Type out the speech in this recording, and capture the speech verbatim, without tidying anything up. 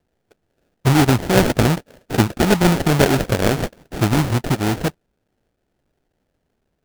Von ihren Vorstand sind alle Bundesländer Österreichs sowie Südtirol vertreten.